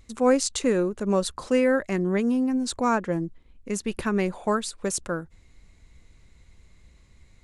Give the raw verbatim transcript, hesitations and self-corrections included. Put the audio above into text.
His voice, too, the most clear and ringing in the squadron, is become a hoarse whisper.